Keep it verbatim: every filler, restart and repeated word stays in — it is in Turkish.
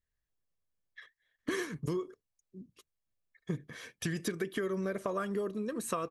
Bu Twitter'daki yorumları falan gördün değil mi? Sağ